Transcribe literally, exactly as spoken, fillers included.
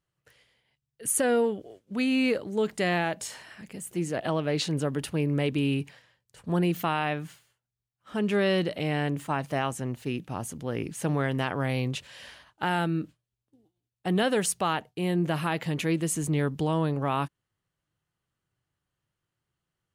So we looked at, I guess these elevations are between maybe twenty-five hundred and five thousand feet, possibly somewhere in that range. Um, another spot in the high country, this is near Blowing Rock.